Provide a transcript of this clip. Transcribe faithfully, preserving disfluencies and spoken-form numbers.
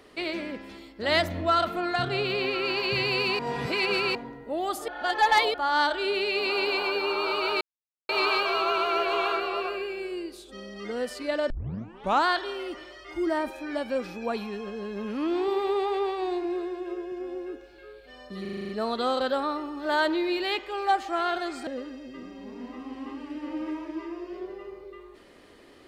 l'espoir fleurit au ciel de la Paris, sous le ciel de Paris coule un fleuve joyeux. Il endort dans la nuit les clochards.